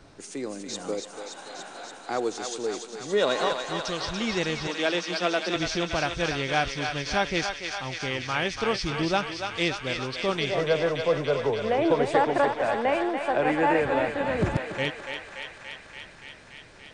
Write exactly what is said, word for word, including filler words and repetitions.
feelings, but I was asleep. Really? Oh. Muchos líderes mundiales usan la televisión para hacer llegar sus mensajes, aunque el maestro, sin duda, es Berlusconi. Voglio avere un po' di vergogna, come si è comportato. Arrivederla.